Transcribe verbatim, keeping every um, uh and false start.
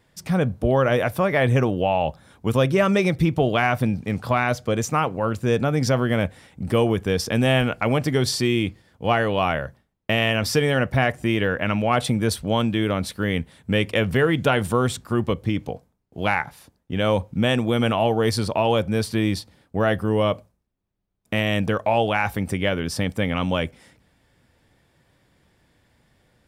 was kind of bored. I, I felt like I'd hit a wall with like, yeah, I'm making people laugh in, in class, but it's not worth it. Nothing's ever going to go with this. And then I went to go see Liar Liar. And I'm sitting there in a packed theater, and I'm watching this one dude on screen make a very diverse group of people laugh. You know, men, women, all races, all ethnicities, where I grew up. And they're all laughing together, the same thing. And I'm like,